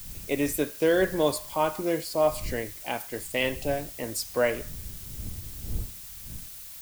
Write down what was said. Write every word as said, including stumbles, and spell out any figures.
It is the third most popular soft drink after Fanta and Sprite.